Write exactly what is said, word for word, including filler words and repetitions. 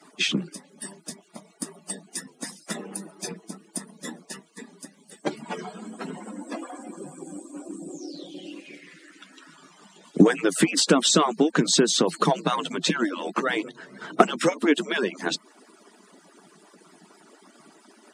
When the feedstuff sample consists of compound material or grain, an appropriate milling has